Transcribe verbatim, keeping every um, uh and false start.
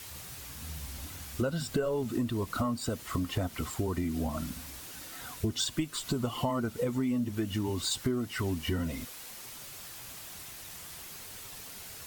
Let us delve into a concept from chapter forty-one, which speaks to the heart of every individual's spiritual journey.